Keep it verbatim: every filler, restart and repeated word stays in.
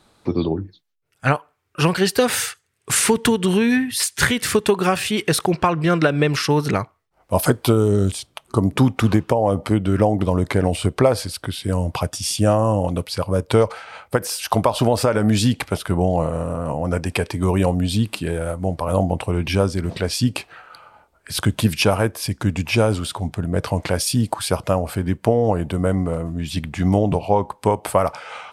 photo de rue. Alors, Jean-Christophe, photo de rue, street photographie, est-ce qu'on parle bien de la même chose là ? En fait, euh, comme tout, tout dépend un peu de l'angle dans lequel on se place. Est-ce que c'est en praticien, en observateur ? En fait, je compare souvent ça à la musique parce que bon, euh, on a des catégories en musique. Il y a, bon, par exemple, entre le jazz et le classique. Est-ce que Keith Jarrett, c'est que du jazz ou est-ce qu'on peut le mettre en classique ou certains ont fait des ponts et de même euh, musique du monde, rock, pop, voilà.